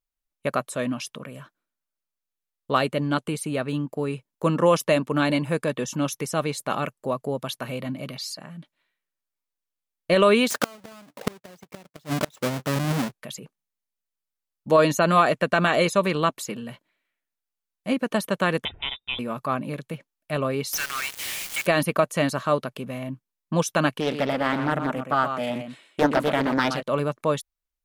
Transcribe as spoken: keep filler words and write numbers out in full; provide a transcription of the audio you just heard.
ja katsoi nosturia. Laite natisi ja vinkui, kun ruosteenpunainen hökötys nosti savista arkkua kuopasta heidän edessään. Eloise kaltaan huitaisi kärpäsen kasvoilta ja nyökkäsi. Voin sanoa, että tämä ei sovi lapsille. Eipä tästä taideta joakaan irti, Eloise sanoi, ja käänsi katseensa hautakiveen, mustana kiiltelevään marmoripaateen, jonka viranomaiset olivat pois